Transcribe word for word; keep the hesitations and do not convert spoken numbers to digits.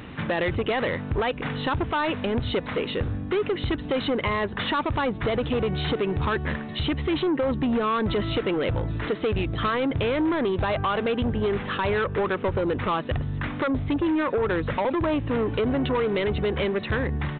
better together, like Shopify and ShipStation. Think of ShipStation as Shopify's dedicated shipping partner. ShipStation goes beyond just shipping labels to save you time and money by automating the entire order fulfillment process, from syncing your orders all the way through inventory management and returns.